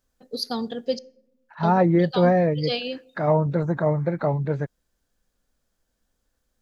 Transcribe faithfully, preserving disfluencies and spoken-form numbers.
उस काउंटर पे जाओ, हाँ ये तो है, काउंटर पे ये जाइए। काउंटर से काउंटर, काउंटर से